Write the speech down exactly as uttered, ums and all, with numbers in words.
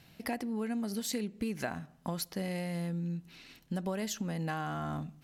Κάτι που μπορεί να μας δώσει ελπίδα, ώστε να μπορέσουμε να